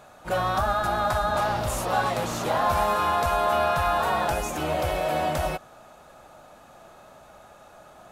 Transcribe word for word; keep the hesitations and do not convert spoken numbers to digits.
Свое счастье.